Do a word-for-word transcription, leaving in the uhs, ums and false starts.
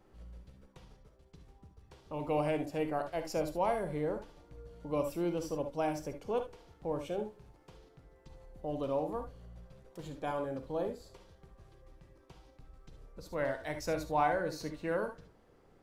And we'll go ahead and take our excess wire here. We'll go through this little plastic clip portion, hold it over, push it down into place. This way our excess wire is secure.